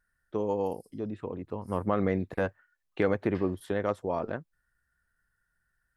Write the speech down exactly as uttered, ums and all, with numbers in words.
io di solito, normalmente, che io metto in riproduzione casuale,